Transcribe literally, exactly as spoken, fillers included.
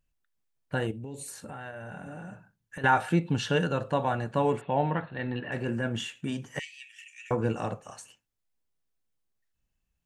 طيب بص، آه العفريت مش هيقدر طبعا يطول في عمرك، لان الاجل ده مش بايد اي من وجه الارض اصلا.